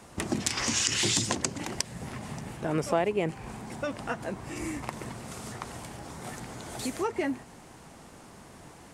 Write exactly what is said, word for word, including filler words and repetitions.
Down the slide again. Come on. Keep looking.